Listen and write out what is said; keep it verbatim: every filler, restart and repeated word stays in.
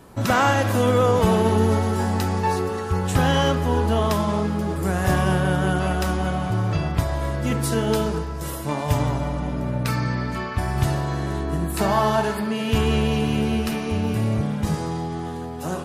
Like a rose trampled on the ground, you took the fall and thought of me.